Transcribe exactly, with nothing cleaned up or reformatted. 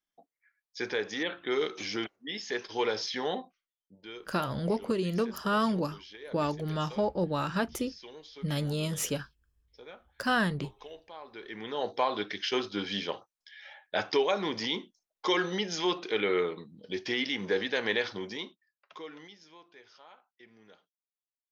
C'est-à-dire que je vis cette relation de kangwa kurinda obuhangwa wagumaho obwahati na nyensya kandi quand on parle de Emouna, on parle de quelque chose de vivant. La Torah nous dit Kol mitzvot, le, les Teilim, David Amelech nous dit Kol mitzvotecha Emouna.